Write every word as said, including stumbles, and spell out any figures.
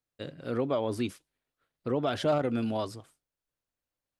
ربع وظيفة، ربع شهر من موظف.